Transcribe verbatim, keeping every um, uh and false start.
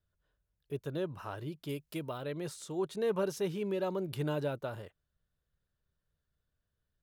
इतने भारी केक के बारे में सोचने भर से ही मेरा मन घिना जाता है।